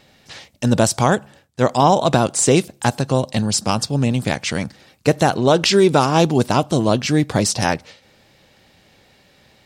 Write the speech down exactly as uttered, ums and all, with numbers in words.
And the best part? They're all about safe, ethical, and responsible manufacturing. Get that luxury vibe without the luxury price tag.